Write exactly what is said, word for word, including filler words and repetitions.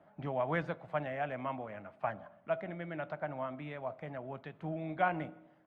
ndio waweze kufanya yale mambo yanafanya. Lakini mimi nataka niwaambie Wakenya wote tuungane